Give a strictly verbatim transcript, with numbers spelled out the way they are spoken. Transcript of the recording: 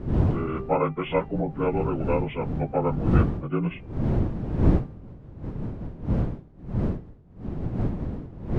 Eh, para empezar como empleado regular, o sea, no pagan muy bien, ¿me entiendes?